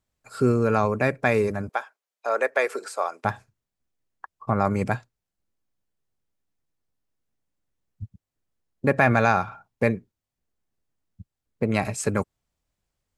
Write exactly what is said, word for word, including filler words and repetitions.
คือเราได้ไปนั้นปะเราได้ไปฝึกสอนปะของเรามีปะได้ไปมาแล้วเหรอเป็นเป็นไงสนุก